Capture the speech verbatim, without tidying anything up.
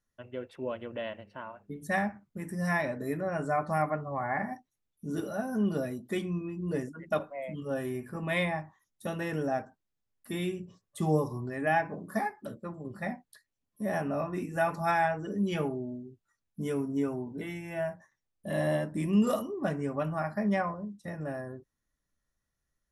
là nhiều chùa nhiều đền hay sao ấy. Chính xác. Cái thứ hai ở đấy nó là giao thoa văn hóa giữa người Kinh với người dân tộc người Khmer, cho nên là cái chùa của người ta cũng khác ở các vùng khác. Thế là nó bị giao thoa giữa nhiều nhiều nhiều cái uh, tín ngưỡng và nhiều văn hóa khác nhau ấy. Cho nên là